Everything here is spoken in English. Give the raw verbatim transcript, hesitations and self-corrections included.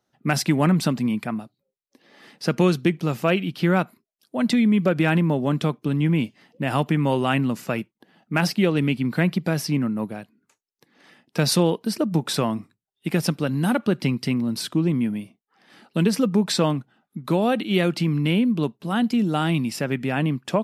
Maski wanam something in come up. Suppose big pla fight I kir up. One two yumi babiani mo one talk blan yumi. Na help him mo line lo fight. Maski ole make him cranky pasino nogad. Tasol, this la book song. Ika sampla nara pla ting ting lan schooling yumi. Lan this la book song, God I out him name blo planty line I save behind him talk